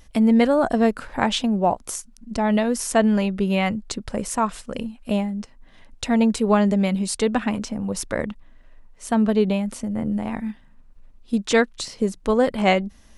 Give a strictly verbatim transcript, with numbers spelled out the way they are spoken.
In the middle of a crashing waltz, Darnaud suddenly began to play softly, and, turning to one of the men who stood behind him, whispered, "Somebody dancing in there." He jerked his bullet head